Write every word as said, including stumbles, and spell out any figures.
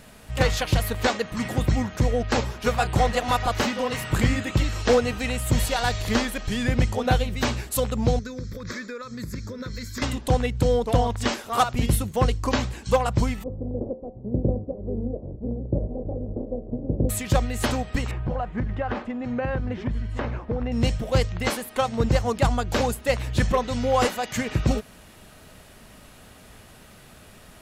Qu'elle cherche à se faire des plus grosses boules que Rocco. Je vais grandir ma patrie dans l'esprit d'équipe. On évite les soucis à la crise épidémique. On arrive sans demander aux produits de la musique. On investit tout en étant authentique, rapide. Souvent les comiques dans la peau ils vont se montrer facile d'intervenir. Si jamais stoppé pour la vulgarité ni même les justiciers. On est né pour être des esclaves modernes. Regarde ma grosse tête, j'ai plein de mots à évacuer pour